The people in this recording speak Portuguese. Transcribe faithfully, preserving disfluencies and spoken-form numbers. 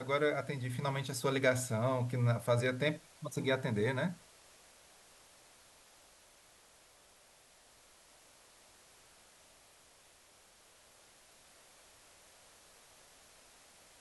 agora atendi finalmente a sua ligação, que na- fazia tempo que não conseguia atender, né?